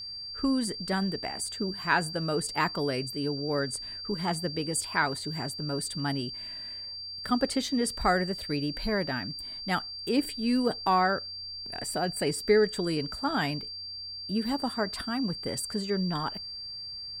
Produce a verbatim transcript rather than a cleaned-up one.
Who's done the best? Who has the most accolades, the awards? Who has the biggest house? Who has the most money? Competition is part of the three D paradigm. Now, if you are, so I'd say, spiritually inclined, you have a hard time with this because you're not